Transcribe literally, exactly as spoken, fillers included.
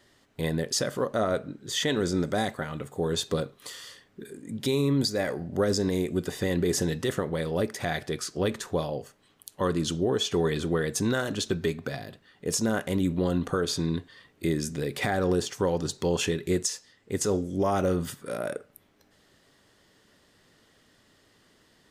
And there, Sephiroth, uh, Shinra's in the background, of course, but games that resonate with the fan base in a different way, like Tactics, like twelve, are these war stories where it's not just a big bad. It's not any one person is the catalyst for all this bullshit. It's it's a lot of uh,